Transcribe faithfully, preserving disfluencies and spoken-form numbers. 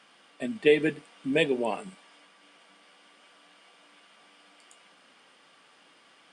and David Megawan.